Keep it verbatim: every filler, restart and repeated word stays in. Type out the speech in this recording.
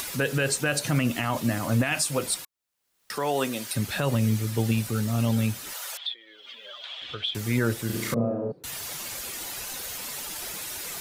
that, that's that's coming out now, and that's what's controlling and compelling the believer not only to, you know, persevere through the trials,